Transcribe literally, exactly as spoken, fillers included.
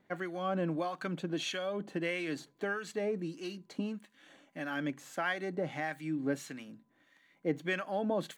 Everyone, and welcome to the show. Today is Thursday the eighteenth, and I'm excited to have you listening. It's been almost